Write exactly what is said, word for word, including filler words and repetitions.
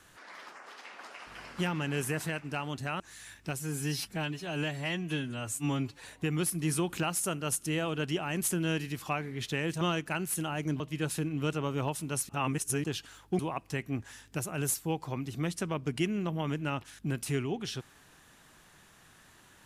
Ja, meine sehr verehrten Damen und Herren, dass sie sich gar nicht alle handeln lassen. Und wir müssen die so clustern, dass der oder die Einzelne, die die Frage gestellt hat, mal ganz den eigenen Wort wiederfinden wird. Aber wir hoffen, dass wir amistisch so abdecken, dass alles vorkommt. Ich möchte aber beginnen nochmal mit einer, einer theologischen